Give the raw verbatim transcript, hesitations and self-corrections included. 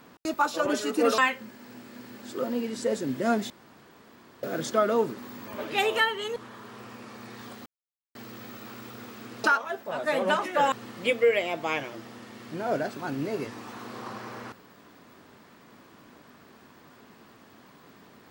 If I show this shit to the shit. This little nigga just said some dumb shit. I gotta start over. Okay, he got it in. Stop. Okay, don't stop. Give her the albino. No, that's my nigga.